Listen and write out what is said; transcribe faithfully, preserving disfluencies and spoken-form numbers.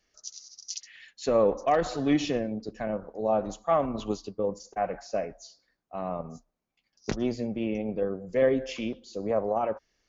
So our solution to kind of a lot of these problems was to build static sites. Um, the reason being they're very cheap, so we have a lot of